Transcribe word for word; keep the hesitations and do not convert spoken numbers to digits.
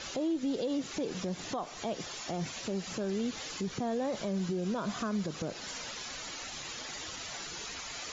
A V A said the fog acts as sensory repellent and will not harm the birds.